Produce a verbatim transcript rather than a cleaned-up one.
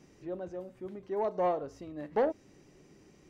Mas é um filme que eu adoro, assim, né? Bom